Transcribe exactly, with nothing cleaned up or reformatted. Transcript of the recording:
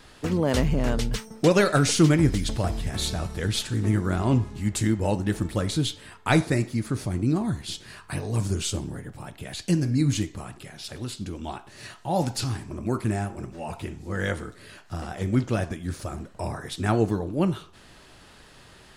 Lenahan. Well, there are so many of these podcasts out there streaming around, YouTube, all the different places. I thank you for finding ours. I love those songwriter podcasts and the music podcasts. I listen to them a lot, all the time, when I'm working out, when I'm walking, wherever. Uh, and we're glad that you found ours. Now over a one